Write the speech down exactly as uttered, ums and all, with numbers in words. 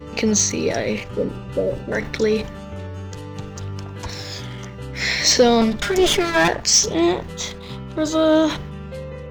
You can see I didn't do it correctly. So I'm pretty sure that's it for the